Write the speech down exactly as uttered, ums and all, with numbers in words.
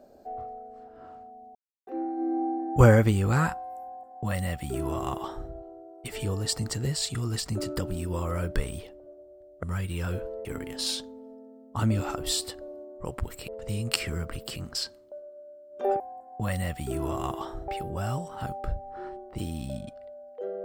Wherever you're at, whenever you are. If you're listening to this, you're listening to W R O B from Radio Curious. I'm your host, Rob Wicking, for the Incurably Kings. Whenever you are, hope you're well, hope the